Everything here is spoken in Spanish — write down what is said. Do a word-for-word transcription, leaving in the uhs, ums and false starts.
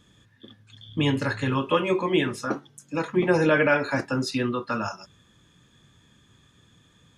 Mientras que el otoño comienza, las ruinas de la granja están siendo taladas.